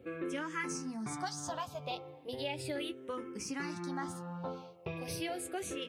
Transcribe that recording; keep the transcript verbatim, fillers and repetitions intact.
上半身を少し反らせて右足を一歩後ろへ引きます。腰を少し